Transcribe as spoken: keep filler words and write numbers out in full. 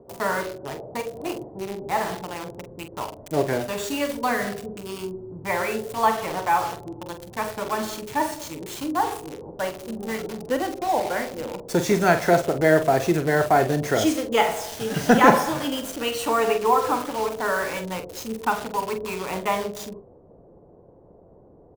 for like six weeks. We didn't get her until they were six weeks old. Okay. So she has learned to be very selective about the people that she trusts, but once she trusts you, she loves you. Like, you're, you're good as gold, aren't you? So she's not trust but verify. She's a verify then trust. She's a, yes. She, she absolutely needs to make sure that you're comfortable with her and that she's comfortable with you, and then she